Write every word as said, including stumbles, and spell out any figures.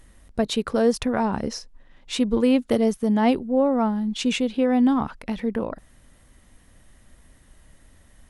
But she closed her eyes. She believed that as the night wore on, she should hear a knock at her door.